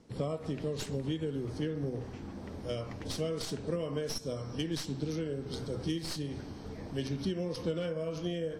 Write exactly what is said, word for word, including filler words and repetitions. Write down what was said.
Rezultati, kao što smo videli u filmu, osvajali se prva mesta, bili su državni reprezentativci, međutim ono što je najvažnije,